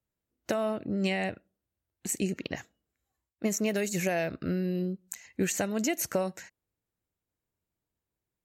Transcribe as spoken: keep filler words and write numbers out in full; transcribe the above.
to nie z ich winy. Więc nie dość, że mm, już samo dziecko